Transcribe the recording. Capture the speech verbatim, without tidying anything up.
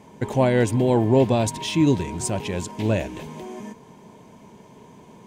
requires more robust shielding such as lead.